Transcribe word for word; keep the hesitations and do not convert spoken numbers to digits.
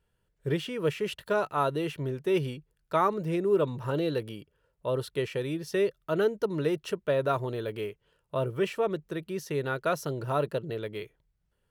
ऋषि वषिष्ठ का आदेश मिलते ही, कामधेनु रंभाने लगी, और उसके शरीर से अनंत म्लेच्छ पैदा होने लगे, और विश्वामित्र की सेना का संघार करने लगे.